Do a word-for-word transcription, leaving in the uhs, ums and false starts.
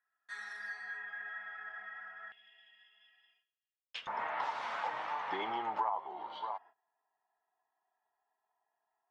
Damien Bravos.